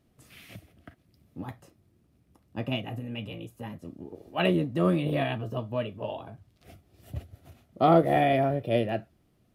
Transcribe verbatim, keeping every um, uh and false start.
What? Okay, that doesn't make any sense. What are you doing in here, episode forty-four? Okay, okay, that